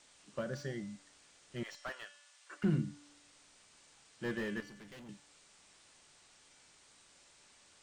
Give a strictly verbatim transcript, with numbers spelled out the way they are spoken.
Parece en, en España, desde, desde pequeño.